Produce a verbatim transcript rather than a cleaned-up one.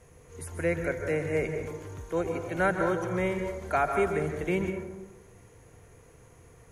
spray करते हैं तो इतना डोज में काफ़ी बेहतरीन